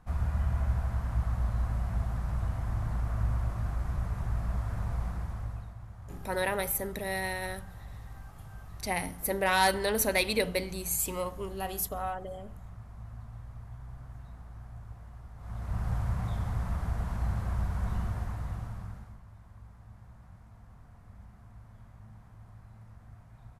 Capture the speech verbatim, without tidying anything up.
Il panorama è sempre, cioè sembra, non lo so, dai video bellissimo, la visuale.